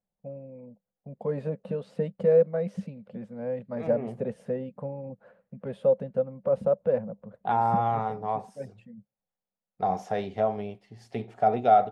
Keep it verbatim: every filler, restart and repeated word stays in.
com, com coisa que eu sei que é mais simples, né? Mas já me Uhum. estressei com o pessoal tentando me passar a perna, porque sempre Ah, tem um nossa. espertinho. Nossa, aí realmente você tem que ficar ligado.